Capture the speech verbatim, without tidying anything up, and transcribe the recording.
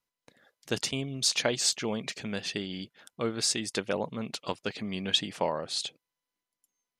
The Thames Chase Joint Committee oversees development of the community forest.